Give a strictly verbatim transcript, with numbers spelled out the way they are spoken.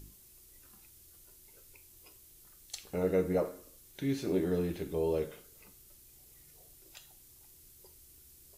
And I gotta be up decently early to go like